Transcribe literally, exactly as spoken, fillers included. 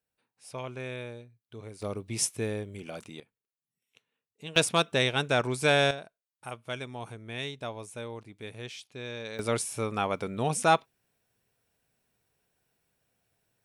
سال دو هزار و بیست میلادیه. این قسمت دقیقاً در روز اول ماه می دوازده اردیبهشت هزار و سیصد و نود و نه ضبط